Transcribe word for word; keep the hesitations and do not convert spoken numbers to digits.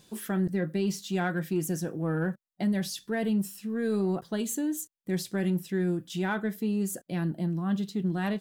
from their base geographies, as it were, and they're spreading through places. They're spreading through geographies and, and longitude and latitude.